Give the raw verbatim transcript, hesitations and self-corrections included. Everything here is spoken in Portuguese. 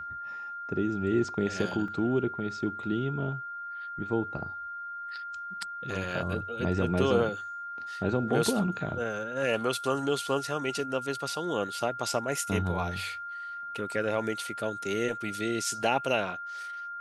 Três meses, conhecer é. a cultura, conhecer o clima e voltar. É, voltar mas, é, mas, tô, é, mas é um bom meus, plano, cara. É, meus planos, meus planos realmente é talvez passar um ano, sabe? Passar mais tempo, uhum. eu acho. Que eu quero realmente ficar um tempo e ver se dá pra